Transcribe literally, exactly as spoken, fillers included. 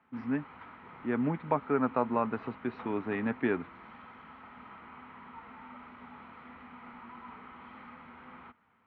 né? E é muito bacana estar do lado dessas pessoas aí, né, Pedro?